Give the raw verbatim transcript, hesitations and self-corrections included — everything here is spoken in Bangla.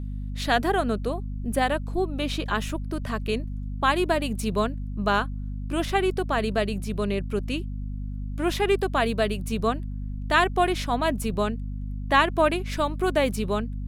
সাধারণত, যারা খুব বেশি আসক্ত থাকেন পারিবারিক জীবন বা প্রসারিত পারিবারিক জীবনের প্রতি, প্রসারিত পারিবারিক জীবন, তারপরে সমাজ জীবন, তারপরে সম্প্রদায় জীবন।